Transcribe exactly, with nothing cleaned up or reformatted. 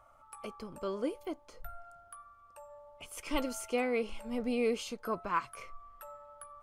I don't believe it. It's kind of scary. Maybe you should go back.